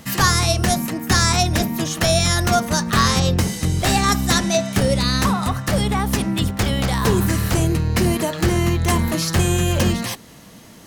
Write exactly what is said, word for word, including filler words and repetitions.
Zwei müssen sein, ist zu schwer nur für ein. Wer sammelt Köder? Och, Köder finde ich blöder. Wieso sind Köder blöder, versteh ich